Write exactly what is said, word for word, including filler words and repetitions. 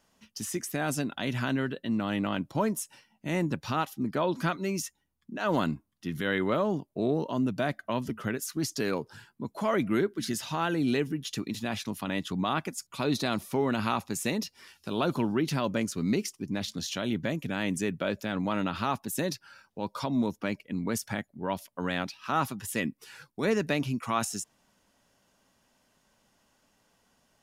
to six thousand eight hundred ninety-nine points. And apart from the gold companies, no one did very well, all on the back of the Credit Suisse deal. Macquarie Group, which is highly leveraged to international financial markets, closed down four point five percent. The local retail banks were mixed, with National Australia Bank and A N Z both down one point five percent, while Commonwealth Bank and Westpac were off around half a percent. Where the banking crisis